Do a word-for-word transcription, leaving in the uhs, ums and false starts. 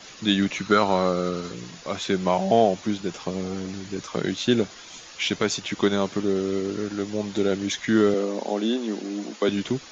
des youtubeurs euh, assez marrants en plus d'être euh, d'être utiles. Je sais pas si tu connais un peu le, le monde de la muscu euh, en ligne ou, ou pas du tout.